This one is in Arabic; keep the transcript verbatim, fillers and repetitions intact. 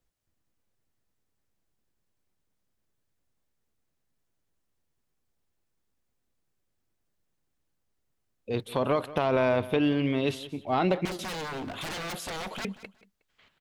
اتفرجت على فيلم اسمه، عندك مثلا حاجة لنفس المخرج؟